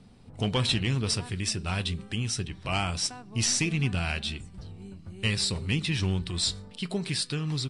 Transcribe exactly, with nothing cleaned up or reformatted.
compartilhando essa felicidade intensa de paz e serenidade. É somente juntos que conquistamos o